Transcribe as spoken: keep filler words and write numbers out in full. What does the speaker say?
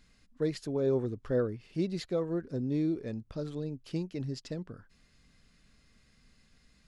raced away over the prairie, he discovered a new and puzzling kink in his temper.